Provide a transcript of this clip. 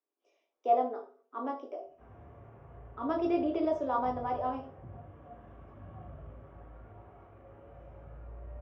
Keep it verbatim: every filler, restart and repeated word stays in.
கிளம்புனான் அம்மா கிட்ட அம்மா கிட்ட டீட்டெயிலாக சொல்லாமா இந்த மாதிரி அவன்